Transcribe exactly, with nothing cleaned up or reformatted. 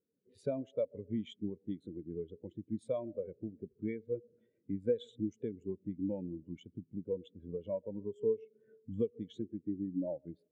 A está previsto no artigo cinquenta e dois da Constituição da República Portuguesa e exerce-se nos termos do artigo nono do Estatuto Político Administrativo da Região Autónoma dos Açores, dos artigos cento e oitenta e nove